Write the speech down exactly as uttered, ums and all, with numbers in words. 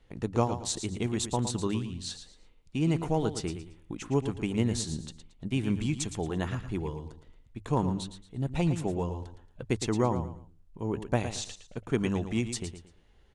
the gods in irresponsible ease, the inequality which would have been innocent and even beautiful in a happy world becomes, in a painful world, a bitter wrong, or at best, a criminal beauty.